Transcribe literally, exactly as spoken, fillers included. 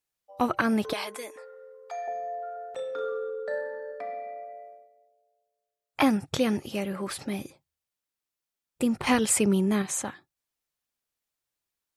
av Annika Hedin. Äntligen är du hos mig. Din päls i min näsa.